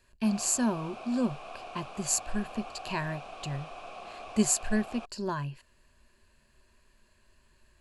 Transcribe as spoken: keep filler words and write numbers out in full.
And so look at this perfect character, this perfect life.